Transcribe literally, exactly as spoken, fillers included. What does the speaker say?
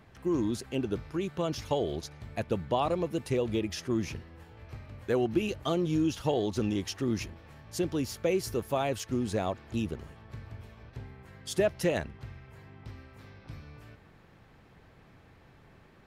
screws into the pre-punched holes at the bottom of the tailgate extrusion. There will be unused holes in the extrusion. Simply space the five screws out evenly. Step ten.